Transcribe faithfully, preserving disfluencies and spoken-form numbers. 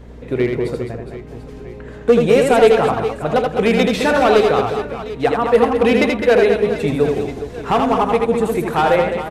Accurate हो सकते हैं। तो ये सारे काम मतलब प्रिडिक्शन वाले काम, यहाँ पे हम प्रिडिक्ट कर रहे हैं कुछ चीजों को, हम वहां पे कुछ सिखा रहे हैं।